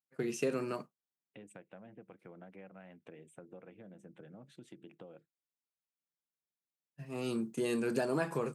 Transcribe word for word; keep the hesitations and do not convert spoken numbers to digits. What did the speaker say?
que hicieron, ¿no? Exactamente, porque hubo una guerra entre estas dos regiones, entre Noxus y Piltover. Entiendo, ya no me acordaba.